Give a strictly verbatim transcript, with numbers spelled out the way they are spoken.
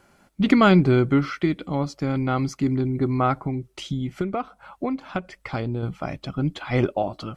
Die Gemeinde besteht aus der namensgebenden Gemarkung Tiefenbach und hat keine weiteren Teilorte.